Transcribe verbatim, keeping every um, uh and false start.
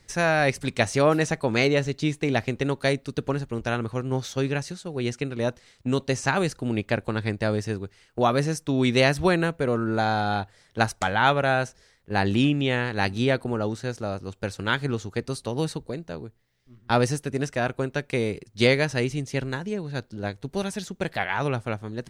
esa explicación, esa comedia, ese chiste y la gente no cae y tú te pones a preguntar, a lo mejor no soy gracioso, güey. Es que en realidad no te sabes comunicar con la gente a veces, güey. O a veces tu idea es buena, pero la, las palabras, la línea, la guía, como la usas, la, los personajes, los sujetos, todo eso cuenta, güey. A veces te tienes que dar cuenta que llegas ahí sin ser nadie, o sea, la, tú podrás ser súper cagado, la, la familia te